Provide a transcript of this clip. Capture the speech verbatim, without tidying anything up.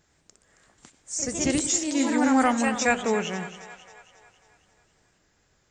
сатирический юмор амунча тоже